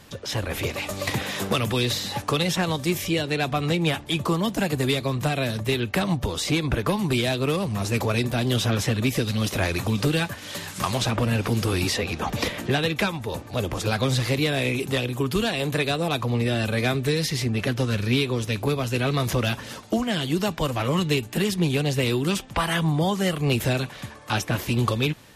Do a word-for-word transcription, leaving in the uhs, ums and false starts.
se refiere. Bueno, pues con esa noticia de la pandemia y con otra que te voy a contar del campo, siempre con Viagro, más de cuarenta años al servicio de nuestra agricultura, vamos a poner punto y seguido. La del campo, bueno, pues la Consejería de, de Agricultura ha entregado a la Comunidad de Regantes y Sindicato de Riegos de Cuevas de la Almanzora una ayuda por valor de tres millones de euros para modernizar hasta cinco mil